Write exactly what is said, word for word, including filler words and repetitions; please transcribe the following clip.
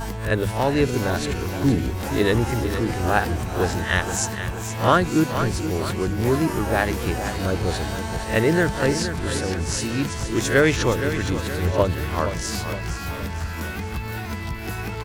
and the folly of the master, who, in anything but Greek and Latin, was an ass. My good principles were nearly eradicated from my bosom, and in their place were sown seeds, which very shortly produced an abundant harvest.